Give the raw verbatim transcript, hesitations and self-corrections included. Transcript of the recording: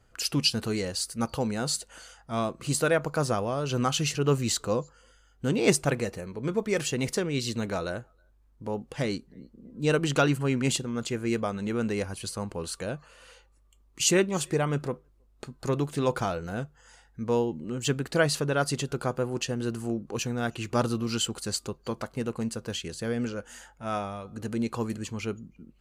sztuczne to jest. Natomiast a, historia pokazała, że nasze środowisko no nie jest targetem, bo my po pierwsze nie chcemy jeździć na galę, bo hej, nie robisz gali w moim mieście, to mam na ciebie wyjebane, nie będę jechać przez całą Polskę. Średnio wspieramy pro, p- produkty lokalne, bo żeby któraś z federacji, czy to K P W, czy M Z W osiągnęła jakiś bardzo duży sukces, to, to tak nie do końca też jest. Ja wiem, że a, gdyby nie COVID, być może